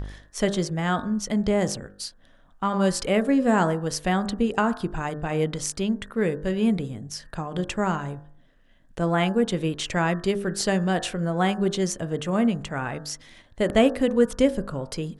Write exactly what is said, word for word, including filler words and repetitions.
such as mountains and deserts. Almost every valley was found to be occupied by a distinct group of Indians called a tribe. The language of each tribe differed so much from the languages of adjoining tribes that they could with difficulty